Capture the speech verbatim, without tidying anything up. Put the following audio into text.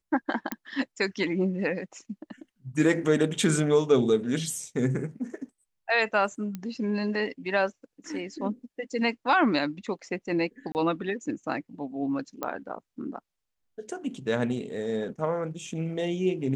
Çok ilginç, evet. Direkt böyle bir çözüm yolu da bulabiliriz. Evet, aslında düşündüğünde biraz şey, sonsuz seçenek var mı ya? Birçok seçenek kullanabilirsin sanki bu bulmacalarda aslında. Tabii ki de hani e, tamamen düşünmeyi